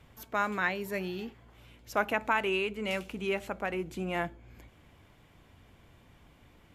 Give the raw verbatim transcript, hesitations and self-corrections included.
Raspar mais aí. Só que a parede, né, eu queria essa paredinha